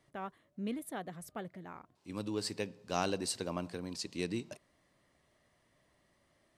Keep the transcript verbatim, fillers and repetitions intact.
තා මෙලෙස අදහස් පළ කළා. ඉමදුව සිට ගාල්ල දෙසට ගමන් කරමින් සිටියේදී